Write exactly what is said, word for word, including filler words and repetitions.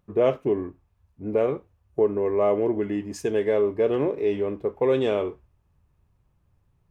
dartol Ndar wonno laamorgo leydi Sénégal gadano e yonta colonial